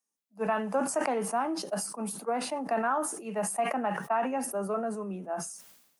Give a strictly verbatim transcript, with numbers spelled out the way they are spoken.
Durant tots aquells anys es construeixen canals i dessequen hectàrees de zones humides.